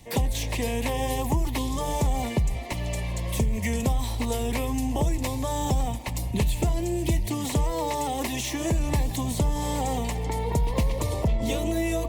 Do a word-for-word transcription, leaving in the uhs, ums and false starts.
Kaç kere vurdular tüm günahlarım boynuna. Lütfen git uzağa, düşürme tuzağa. Yanıyor